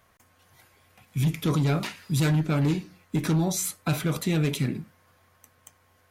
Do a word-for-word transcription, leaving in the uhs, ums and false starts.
Victoria vient lui parler et commence à flirter avec elle.